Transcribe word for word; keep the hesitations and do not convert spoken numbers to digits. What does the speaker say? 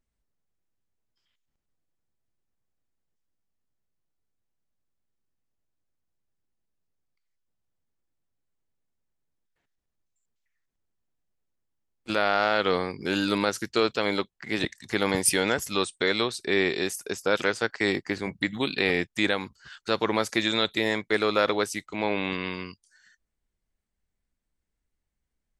Claro, lo más que todo también lo que, que lo mencionas, los pelos, eh, es- esta raza que, que es un pitbull, eh, tiran, o sea, por más que ellos no tienen pelo largo así como un,